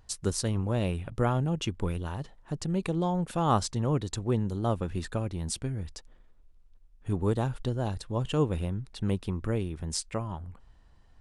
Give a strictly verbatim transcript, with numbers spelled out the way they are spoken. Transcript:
The same way, a brown Ojibwe lad had to make a long fast in order to win the love of his guardian spirit, who would after that watch over him to make him brave and strong.